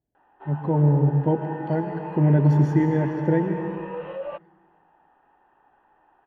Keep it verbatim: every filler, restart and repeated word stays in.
Como pop, punk, como una cosa así medio extraña.